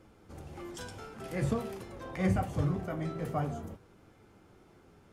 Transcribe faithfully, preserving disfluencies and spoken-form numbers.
Eso es absolutamente falso.